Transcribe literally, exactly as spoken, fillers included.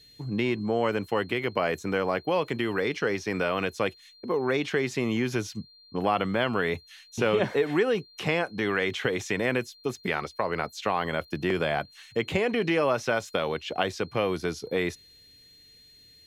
need more than four gigabytes. And they're like, well, it can do ray tracing though. And it's like, yeah, but ray tracing uses a lot of memory. So yeah. It really can't do ray tracing. And it's, let's be honest, probably not strong enough to do that. It can do D L S S though, which I suppose is a